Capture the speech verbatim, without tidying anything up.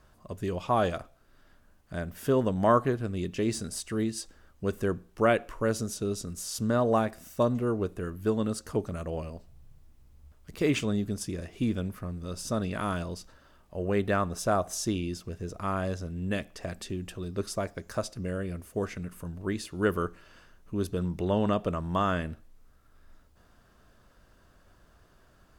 of the Ohio and fill the market and the adjacent streets with their bright presences and smell like thunder with their villainous coconut oil. Occasionally you can see a heathen from the sunny isles away down the South Seas with his eyes and neck tattooed till he looks like the customary unfortunate from Reese River who has been blown up in a mine.